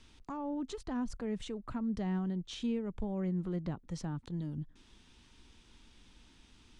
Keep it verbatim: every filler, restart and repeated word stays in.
Oh, just ask her if she'll come down and cheer a poor invalid up this afternoon.